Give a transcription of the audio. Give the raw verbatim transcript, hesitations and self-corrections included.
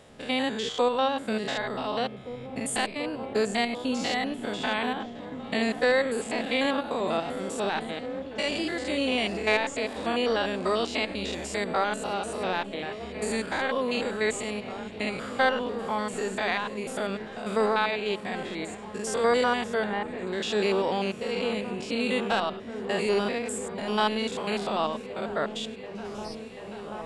Anna Shkova from Tarabala, and second was Anki Shen from China, and the third was Anna Makova from Slovakia. Thank you for tuning in to the I S F twenty eleven World Championships here in Bratislava, Slovakia. It was an incredible week of racing and incredible performances by athletes from a variety of countries. The storyline for Russia will only continue and continue to develop as the Olympics and London twenty twelve approach.